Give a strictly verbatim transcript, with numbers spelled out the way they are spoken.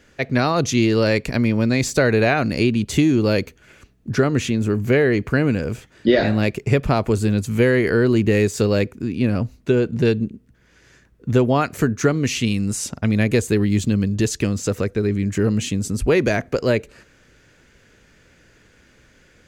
technology, like, I mean, when they started out in eighty-two, like, drum machines were very primitive. Yeah. And, like, hip-hop was in its very early days. So, like, you know, the the the want for drum machines, I mean, I guess they were using them in disco and stuff like that. They've used drum machines since way back. But, like,